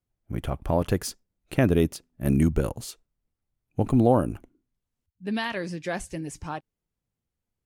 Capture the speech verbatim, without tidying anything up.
We talk politics, candidates, and new bills. Welcome, Lauren. The matters addressed in this podcast